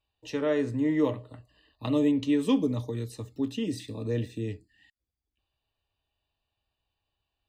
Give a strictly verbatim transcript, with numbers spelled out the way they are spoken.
вчера из Нью-Йорка, а новенькие зубы находятся в пути из Филадельфии.